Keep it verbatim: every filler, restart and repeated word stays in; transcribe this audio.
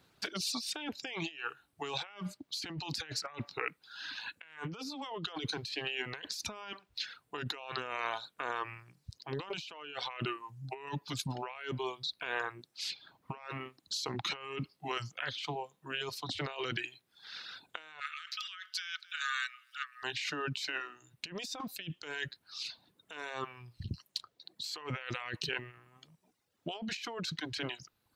It's the same thing here. We'll have simple text output. And this is where we're going to continue next time. We're going to, um, I'm going to show you how to work with variables and run some code with actual real functionality. Uh, I hope you liked it, and make sure to give me some feedback um, so that I can, well, be sure to continue.